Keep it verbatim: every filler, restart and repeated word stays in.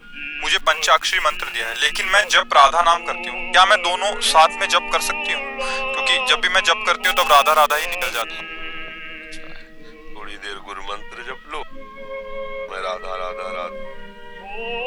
मुझे पंचाक्षरी मंत्र दिया है, लेकिन मैं जब राधा नाम करती हूँ, क्या मैं दोनों साथ में जप कर सकती हूँ? क्योंकि जब भी मैं जप करती हूँ तब राधा राधा ही निकल जाती है। अच्छा है, थोड़ी देर गुरु मंत्र जप लो, मैं राधा राधा राधा